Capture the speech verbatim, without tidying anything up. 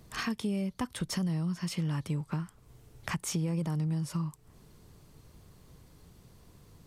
하기에 딱 좋잖아요, 사실 라디오가. 같이 이야기 나누면서